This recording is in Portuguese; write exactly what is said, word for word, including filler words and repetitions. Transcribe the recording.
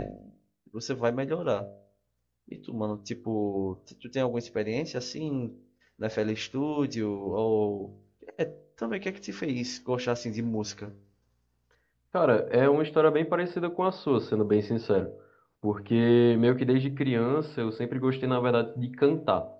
você vai melhorar. E tu, mano, tipo, tu tem alguma experiência assim na F L Studio? Ou é, também o que é que te fez gostar assim de música? Cara, é uma história bem parecida com a sua, sendo bem sincero. Porque meio que desde criança eu sempre gostei, na verdade, de cantar.